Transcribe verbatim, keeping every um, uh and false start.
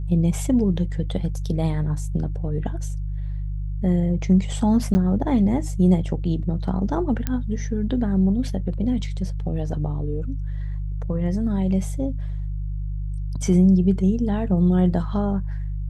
E nesi burada kötü etkileyen aslında Poyraz? E, çünkü son sınavda Enes yine çok iyi bir not aldı ama biraz düşürdü. Ben bunun sebebini açıkçası Poyraz'a bağlıyorum. Poyraz'ın ailesi sizin gibi değiller. Onlar daha